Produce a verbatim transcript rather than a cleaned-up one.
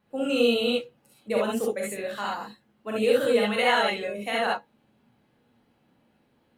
พรุ่งนี้เดี๋ยววันศุกร์ไปซื้อค่ะวันนี้ก็คือยังไม่ได้อะไรเลยแค่แบบ